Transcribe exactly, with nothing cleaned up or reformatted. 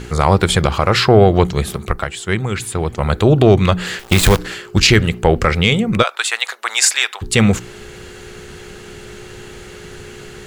Зал — это всегда хорошо, вот вы прокачиваете свои мышцы, вот вам это удобно. Есть вот учебник по упражнениям, да, то есть они как бы несли эту тему в